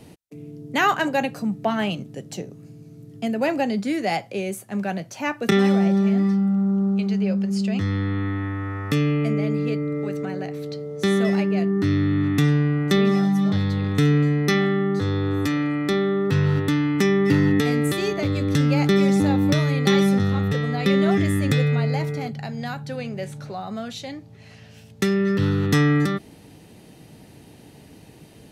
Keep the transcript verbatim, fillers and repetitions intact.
Now I'm going to combine the two. And the way I'm going to do that is I'm going to tap with my right hand into the open string and then hit with my left. So I get three notes, one, two, three, one, two, three. And see that you can get yourself really nice and comfortable. Now you're noticing with my left hand, I'm not doing this claw motion.